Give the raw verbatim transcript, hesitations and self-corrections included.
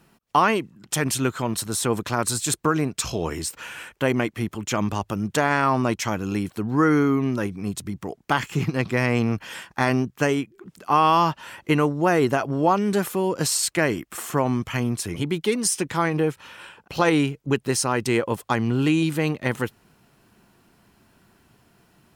I tend to look onto the silver clouds as just brilliant toys. They make people jump up and down, they try to leave the room, they need to be brought back in again, and they are, in a way, that wonderful escape from painting. He begins to kind of play with this idea of I'm leaving everything